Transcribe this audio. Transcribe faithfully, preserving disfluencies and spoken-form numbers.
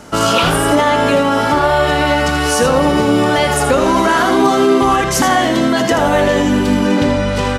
Just like your heart, so let's go round one more time, my darling.